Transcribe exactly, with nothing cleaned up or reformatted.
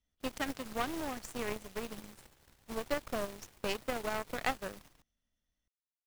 He attempted one more series of readings, and with their close, bade farewell forever